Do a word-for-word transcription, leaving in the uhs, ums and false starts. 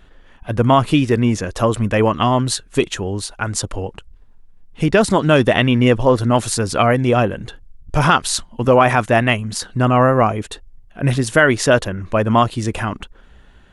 and the Marquis de Niza tells me they want arms, victuals, and support. He does not know that any Neapolitan officers are in the island. Perhaps, although I have their names, none are arrived, and it is very certain, by the Marquis's account,